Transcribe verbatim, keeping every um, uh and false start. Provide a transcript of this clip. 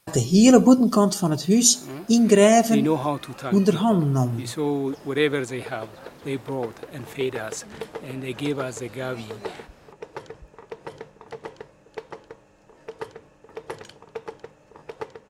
De hiele bovenkant van het huis ingraven onder handen nam. So whatever they have, they brought and fed us, and they gave us the gavi.